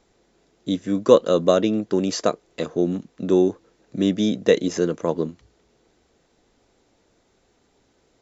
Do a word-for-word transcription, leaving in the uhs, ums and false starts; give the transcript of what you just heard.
if you got A budding Tony Stark at home though maybe that isn't A problem